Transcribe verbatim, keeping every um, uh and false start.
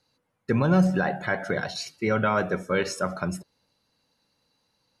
The monothelite patriarch Theodore the First of Constantinople